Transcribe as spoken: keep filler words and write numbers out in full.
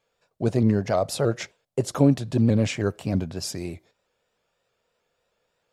within your job search, it's going to diminish your candidacy.